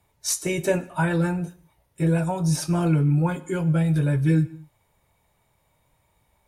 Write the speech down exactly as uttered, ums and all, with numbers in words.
Staten Island est l'arrondissement le moins urbain de la ville.